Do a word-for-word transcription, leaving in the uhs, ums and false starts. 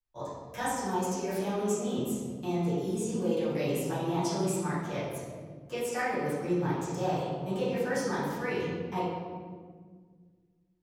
customized to your family's needs, and the easy way to raise financially smart kids. Get started with Greenlight today and get your first month free at